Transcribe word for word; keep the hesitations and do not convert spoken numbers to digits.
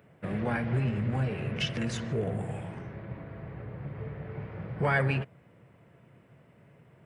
Why we wage this war. Why we